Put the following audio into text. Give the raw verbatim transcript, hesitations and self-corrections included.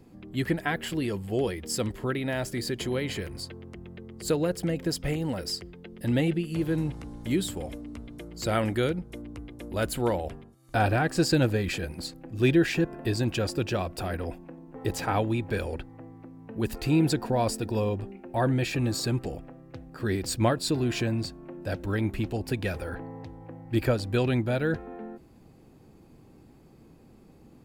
you can actually avoid some pretty nasty situations. So let's make this painless, and maybe even useful. Sound good? Let's roll. At Axis Innovations, leadership isn't just a job title, it's how we build. With teams across the globe, our mission is simple: create smart solutions that bring people together. Because building better